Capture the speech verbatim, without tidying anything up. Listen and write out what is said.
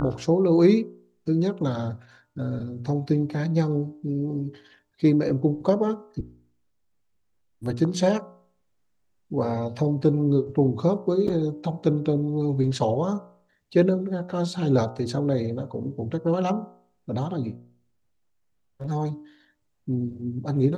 một số lưu ý. Thứ nhất là ờ, thông tin cá nhân, ừ, khi mà em cung cấp á, và chính xác, và thông tin ngược trùng khớp với ờ, thông tin trên viện sổ á. Chứ nếu nó có sai lệch thì sau này nó cũng cũng rắc rối lắm. Và đó là gì thôi. Ừ, anh nghĩ nó